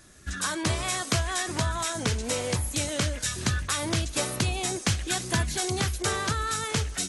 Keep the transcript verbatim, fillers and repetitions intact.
I never wanna miss you. I need your skin, your touch and your smile.